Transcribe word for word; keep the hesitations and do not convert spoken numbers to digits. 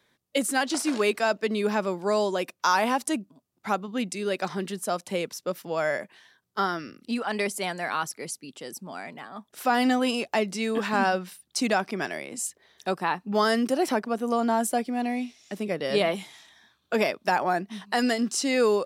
it's not just you wake up and you have a role. Like, I have to probably do like a hundred self-tapes before. Um, you understand their Oscar speeches more now. Finally, I do have two documentaries. Okay. One, did I talk about the Lil Nas documentary? I think I did. Yeah. Okay, that one. Mm-hmm. And then two,